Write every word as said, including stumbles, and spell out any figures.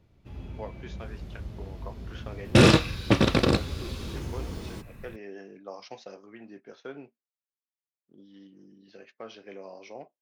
On pourra plus investir pour encore plus organiser. Des fois, c'est après les l'argent, ça ruine des personnes. Ils ils arrivent pas à gérer leur argent.